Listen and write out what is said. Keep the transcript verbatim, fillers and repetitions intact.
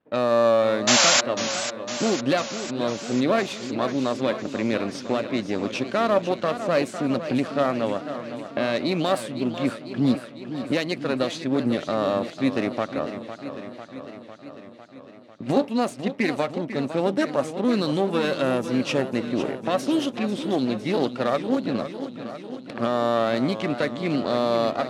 А, не так давно. Ну, для м, сомневающихся могу назвать, например, энциклопедия ВЧК, работа отца и сына Плеханова, э, и массу других книг. Я некоторые даже сегодня а, в Твиттере показывал. Вот у нас теперь вокруг эн ка вэ дэ построена новая э, замечательная теория. Послужит ли условно дело Карагодина э, неким таким э,